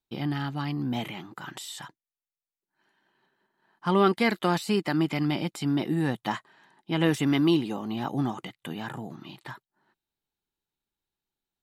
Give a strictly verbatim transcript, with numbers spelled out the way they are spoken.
enää vain meren kanssa. Haluan kertoa siitä, miten me etsimme yötä ja löysimme miljoonia unohdettuja ruumiita.